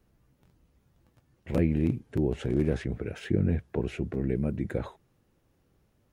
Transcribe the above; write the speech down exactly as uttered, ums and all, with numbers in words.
Reilly tuvo severas infracciones por su problemática jurídica.